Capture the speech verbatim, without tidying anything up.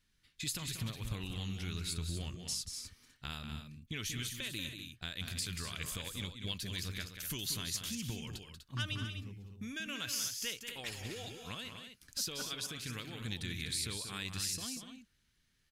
She started to come out with her laundry list of wants. Um, you know, she was very uh, inconsiderate, I thought, you know, wanting things like a full-size keyboard. I mean, moon on a stick or what, right? So I was thinking, right, what are we going to do here? So I decided